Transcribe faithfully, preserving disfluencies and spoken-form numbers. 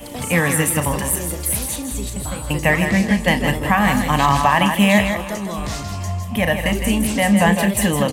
Irresistible. thirty-three percent with Prime on all body care. Get a fifteen stem bunch of tulips.